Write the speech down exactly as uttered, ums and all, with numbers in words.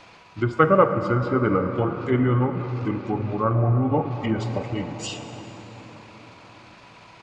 Destaca la presencia del halcón Heliodoro, del cormorán monudo y Staphylos.